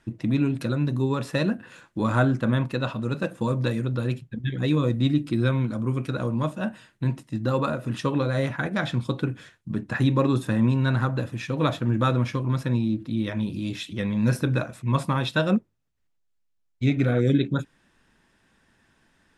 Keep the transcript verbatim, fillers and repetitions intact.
تكتبي له الكلام ده جوه رساله، وهل تمام كده حضرتك، فهو يبدا يرد عليك تمام ايوه، ويدي لك زي ما الابروفل كده او الموافقه ان انت تبداوا بقى في الشغل ولا اي حاجه، عشان خاطر بالتحديد برضو تفهمين ان انا هبدا في الشغل، عشان مش بعد ما الشغل مثلا ي- يعني يش يعني الناس تبدا في المصنع يشتغل، يجري يقول لك مثلا.